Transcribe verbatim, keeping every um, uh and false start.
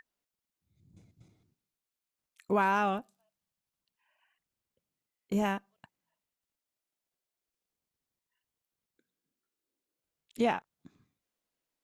Wow. Ja, ja.